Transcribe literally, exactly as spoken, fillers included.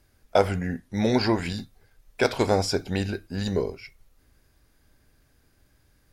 Avenue Monjovis, quatre-vingt-sept mille Limoges